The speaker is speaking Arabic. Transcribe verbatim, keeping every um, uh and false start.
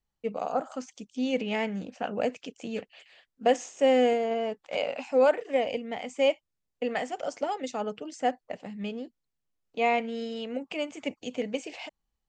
بيبقى أرخص كتير يعني في أوقات كتير. بس آه، آه، حوار المقاسات المقاسات أصلها مش على طول ثابتة، فاهماني؟ يعني ممكن انت تبقي تلبسي في حتة